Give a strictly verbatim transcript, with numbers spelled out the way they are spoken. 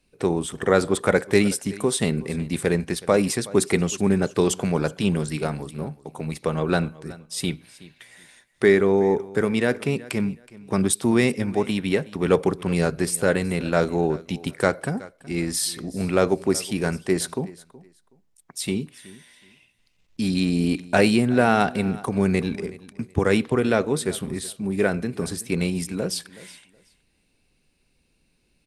Tus rasgos característicos en, en diferentes países, pues que nos unen a todos como latinos, digamos, ¿no? O como hispanohablantes, sí. Pero, pero mira que, que cuando estuve en Bolivia, tuve la oportunidad de estar en el lago Titicaca, es un lago pues gigantesco, ¿sí? Y ahí en la, en, como en el, eh, por ahí por el lago, o sea, es, es muy grande, entonces tiene islas.